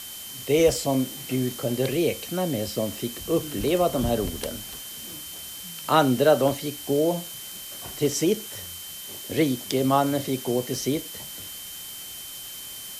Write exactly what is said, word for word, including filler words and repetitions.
det som Gud kunde räkna med som fick uppleva de här orden. Andra, de fick gå till sitt. Rikemannen fick gå till sitt.